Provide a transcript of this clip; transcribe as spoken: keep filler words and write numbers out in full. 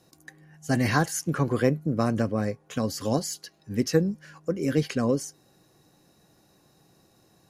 Seine härtesten Konkurrenten waren dabei Klaus Rost, Witten und Erich Klaus.